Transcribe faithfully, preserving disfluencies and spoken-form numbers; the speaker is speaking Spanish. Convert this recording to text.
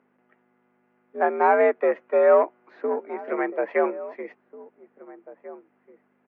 La nave testeó su instrumentación.